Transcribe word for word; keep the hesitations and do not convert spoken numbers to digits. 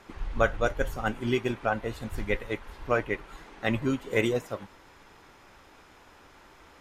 but workers on illegal plantations get exploited and huge areas of